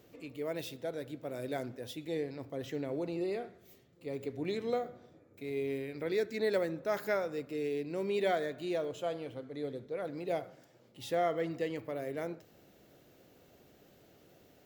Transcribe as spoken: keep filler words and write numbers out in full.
y que va a necesitar de aquí para adelante. Así que nos pareció una buena idea, que hay que pulirla, que en realidad tiene la ventaja de que no mira de aquí a dos años al periodo electoral, mira quizá veinte años para adelante.